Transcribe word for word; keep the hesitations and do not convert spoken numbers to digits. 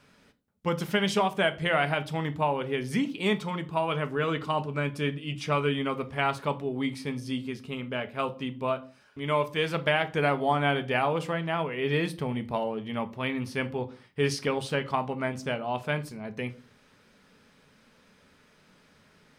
But to finish off that pair, I have Tony Pollard here. Zeke and Tony Pollard have really complemented each other, you know, the past couple of weeks since Zeke has came back healthy. But, you know, if there's a back that I want out of Dallas right now, it is Tony Pollard. You know, plain and simple, his skill set complements that offense, and I think